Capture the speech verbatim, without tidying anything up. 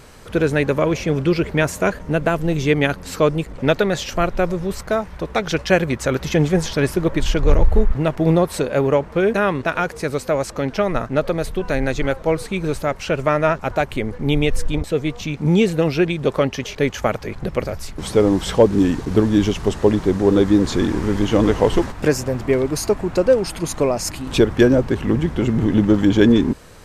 które znajdowały się w dużych miastach na dawnych ziemiach wschodnich. Natomiast czwarta wywózka to także czerwiec, ale tysiąc dziewięćset czterdziestego pierwszego roku na północy Europy. Tam ta akcja została skończona, natomiast tutaj na ziemiach polskich została przerwana atakiem niemieckim. Sowieci nie zdążyli dokończyć tej czwartej deportacji. Z terenu wschodniej drugiej Rzeczpospolitej było najwięcej wywiezionych osób. Prezydent Białegostoku Tadeusz Truskolaski. Cierpienia tych ludzi, którzy byli wywiezieni